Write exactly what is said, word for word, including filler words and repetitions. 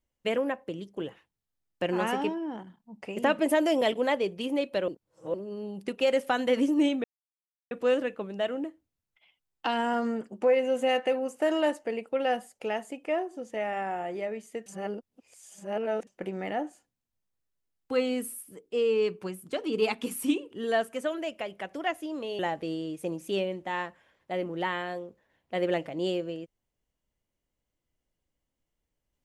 ver una película, pero no sé qué. Ah, ok. Estaba pensando en alguna de Disney, pero mm, tú que eres fan de Disney, ¿me, me puedes recomendar una? Am, pues, o sea, ¿te gustan las películas clásicas? O sea, ¿ya viste todas las las primeras? Pues, eh, pues yo diría que sí. Las que son de caricatura, sí, me... La de Cenicienta, la de Mulan, la de Blancanieves.